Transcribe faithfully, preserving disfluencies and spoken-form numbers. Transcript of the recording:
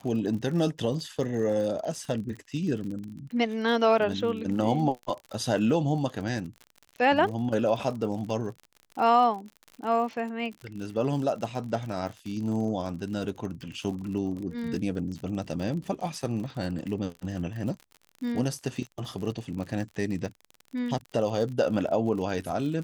والinternal transfer أسهل بكتير من من إن أنا أدوّر على شغل من إن جديد. هم أسهل لهم هم كمان، إن فعلًا؟ هم يلاقوا حد من برّه. آه، آه فاهماك. بالنسبة لهم لأ، ده حد إحنا عارفينه وعندنا record لشغله إمم. والدنيا بالنسبة لنا تمام، فالأحسن إن إحنا ننقله من هنا لهنا إمم. ونستفيد من خبرته في المكان التاني ده، إمم. حتى لو هيبدأ من الأول وهيتعلم